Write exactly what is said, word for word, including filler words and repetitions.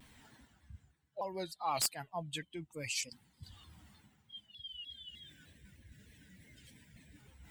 Always ask an objective question.